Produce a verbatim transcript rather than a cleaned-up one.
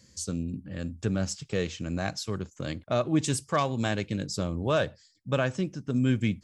and, and domestication and that sort of thing, uh, which is problematic in its own way. But I think that the movie